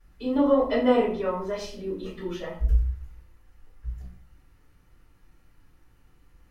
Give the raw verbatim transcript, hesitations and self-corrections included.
i nową energią zasilił ich dusze.